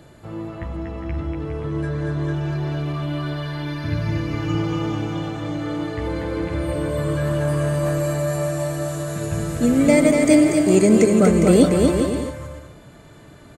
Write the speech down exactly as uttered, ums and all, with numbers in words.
இல்லறத்தில் இருந்து கொண்டே